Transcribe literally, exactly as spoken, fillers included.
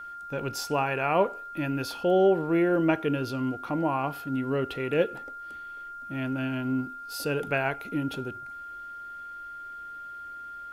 that would slide out, and this whole rear mechanism will come off, and you rotate it and then set it back into the